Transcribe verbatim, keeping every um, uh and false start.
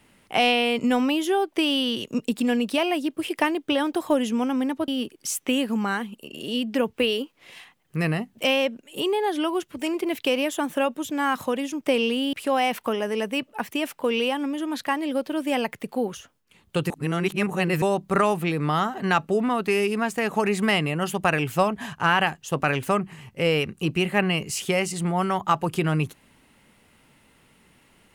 Ε, νομίζω ότι η κοινωνική αλλαγή που έχει κάνει πλέον το χωρισμό να μην αποτελεί στίγμα ή ντροπή. Ναι, ναι. Ε, είναι ένας λόγος που δίνει την ευκαιρία στους ανθρώπους να χωρίζουν τελεί πιο εύκολα. Δηλαδή αυτή η ευκολία νομίζω μας κάνει λιγότερο διαλλακτικούς. Το ότι η κοινωνική μου είναι εδώ πρόβλημα να πούμε ότι είμαστε χωρισμένοι. Ενώ στο παρελθόν, άρα στο παρελθόν ε, υπήρχαν σχέσεις μόνο από κοινωνική.